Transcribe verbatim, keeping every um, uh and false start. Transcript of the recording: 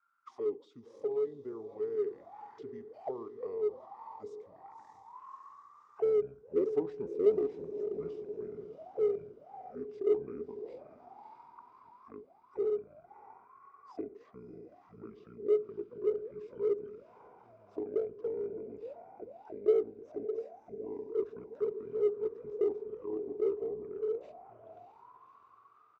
folks who find their way to be part of this community? Um, well, first and foremost, recently, um, it's our neighbors. It, um, folks who you may see walking up and down Houston Avenue. For a long time, it was a, a lot of the folks who were actually camping out not too far from the area where Harmony House.